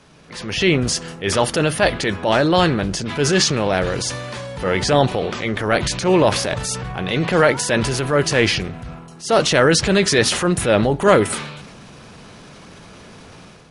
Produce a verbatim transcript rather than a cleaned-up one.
machines is often affected by alignment and positional errors, for example, incorrect tool offsets and incorrect centers of rotation. Such errors can exist from thermal growth,